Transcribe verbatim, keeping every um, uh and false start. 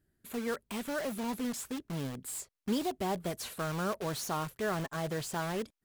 For your ever-evolving sleep needs, need a bed that's firmer or softer on either side?